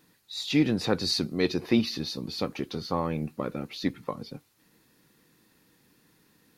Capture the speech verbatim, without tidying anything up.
Students had to submit a thesis on the subject assigned by their supervisor.